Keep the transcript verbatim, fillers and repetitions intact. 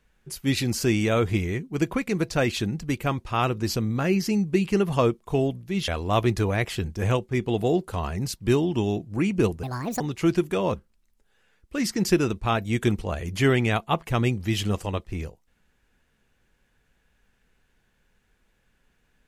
It's Vision C E O here with a quick invitation to become part of this amazing beacon of hope called Vision, our love into action to help people of all kinds build or rebuild their lives on the truth of God. Please consider the part you can play during our upcoming Visionathon appeal.